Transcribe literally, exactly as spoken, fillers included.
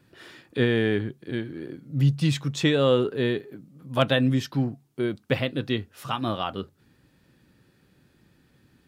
Øh, øh, vi diskuterede, øh, hvordan vi skulle øh, behandle det fremadrettet.